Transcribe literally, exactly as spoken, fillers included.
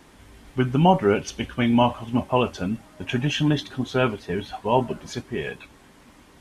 With the moderates becoming more cosmopolitan, the traditionalist conservatives have all but disappeared.